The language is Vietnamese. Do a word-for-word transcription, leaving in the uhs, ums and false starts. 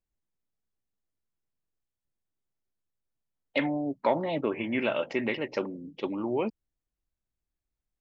Em có nghe rồi, hình như là ở trên đấy là trồng trồng lúa.